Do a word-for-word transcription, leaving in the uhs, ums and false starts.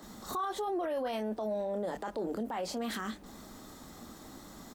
ข้อช่วงบริเวณตรงเหนือตาตุ่มขึ้นไปใช่ไหมคะ